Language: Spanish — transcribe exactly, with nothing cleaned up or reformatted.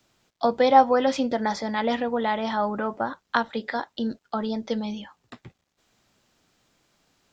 Opera vuelos internacionales regulares a Europa, África y Oriente Medio.